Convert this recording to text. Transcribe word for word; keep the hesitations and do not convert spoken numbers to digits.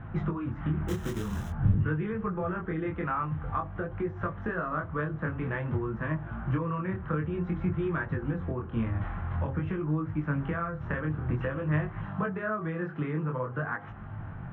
Stories की इस video में। ब्राजीलियन फुटबॉलर पेले के नाम अब तक के सबसे ज़्यादा बारह सौ उन्यासी गोल्स हैं जो उन्होंने तेरह सौ तिरसठ मैचेस में स्कोर किए हैं। ऑफिशियल गोल्स की संख्या सात सौ सत्तावन है, but there are various claims about the actual